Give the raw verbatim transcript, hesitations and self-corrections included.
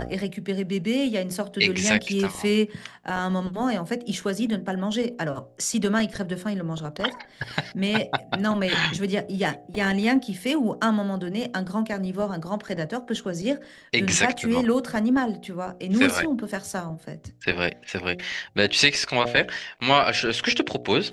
et récupérer bébé, il y a une sorte de lien qui est Exactement. fait à un moment et en fait, il choisit de ne pas le manger. Alors, si demain il crève de faim, il le mangera peut-être. Mais non, mais je veux dire, il y a, il y a un lien qui fait où à un moment donné, un grand carnivore, un grand prédateur peut choisir de ne pas tuer Exactement. l'autre animal, tu vois. Et nous C'est aussi, vrai. on peut faire ça en fait. C'est vrai, c'est vrai. Bah, tu sais ce qu'on va faire? Moi, je- ce que je te propose,